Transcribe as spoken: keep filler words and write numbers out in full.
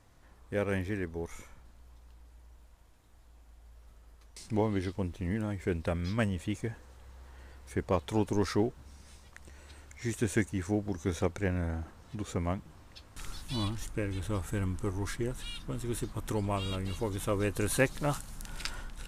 et arranger les bords. Bon, mais je continue là, il fait un temps magnifique, il fait pas trop trop chaud, juste ce qu'il faut pour que ça prenne doucement. Voilà, j'espère que ça va faire un peu rocher, je pense que c'est pas trop mal là, une fois que ça va être sec là,